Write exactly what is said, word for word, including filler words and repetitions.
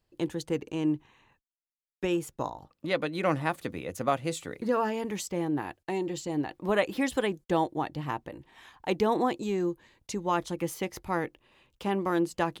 interested in baseball. Yeah, but you don't have to be. It's about history. No, I understand that. I understand that. What I, here's what I don't want to happen. I don't want you to watch like a six-part Ken Burns docu